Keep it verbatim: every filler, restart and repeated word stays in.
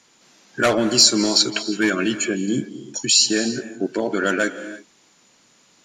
L'arrondissement se trouvait en Lituanie prussienne au bord de la Lague.